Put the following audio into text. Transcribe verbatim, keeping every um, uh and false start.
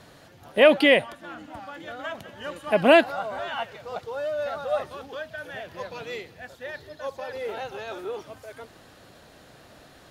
É o quê? É branco? É seco.